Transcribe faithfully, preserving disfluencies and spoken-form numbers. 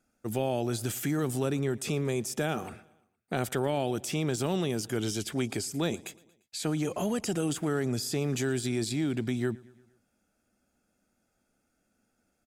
of all is the fear of letting your teammates down. After all, a team is only as good as its weakest link, so you owe it to those wearing the same jersey as you to be your